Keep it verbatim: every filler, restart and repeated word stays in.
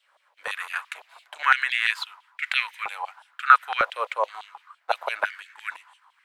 mbele yake. Tumwamini Yesu, tutaokolewa, tunakuwa watoto wa Mungu na kwenda mbinguni.